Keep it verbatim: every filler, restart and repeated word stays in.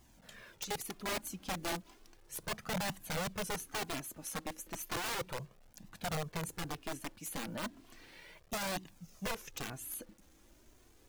Czyli w sytuacji, kiedy spadkodawca nie pozostawia po sobie w testamentu, w którym ten spadek jest zapisany, i wówczas